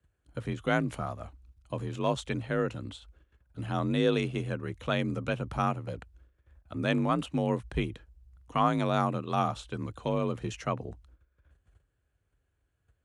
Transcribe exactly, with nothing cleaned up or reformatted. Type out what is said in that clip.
of his grandfather, of his lost inheritance, and how nearly he had reclaimed the better part of it, and then once more of Pete, crying aloud at last in the coil of his trouble,